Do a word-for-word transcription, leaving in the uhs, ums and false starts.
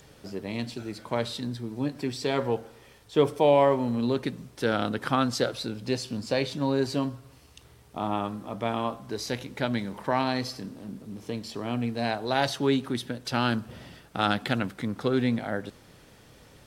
that answer these questions. We went through several so far when we look at uh, the concepts of dispensationalism, um, about the second coming of Christ and, and, and the things surrounding that. Last week we spent time uh, kind of concluding our